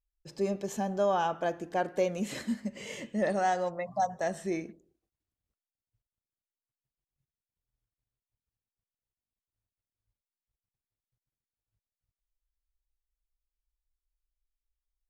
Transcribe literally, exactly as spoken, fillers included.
Estoy empezando a practicar tenis. De verdad, Go, me encanta, sí.